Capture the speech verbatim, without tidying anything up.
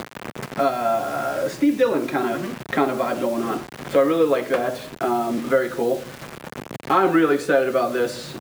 uh, Steve Dillon kind of mm-hmm. kind of vibe going on. So I really like that. Um, very cool. I'm really excited about this.